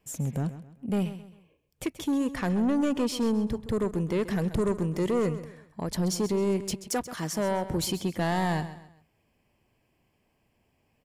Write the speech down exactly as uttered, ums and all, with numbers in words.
있습니다. 네. 특히 강릉에 계신 톡토로분들, 강토로분들은 어, 전시를 직접 가서 보시기가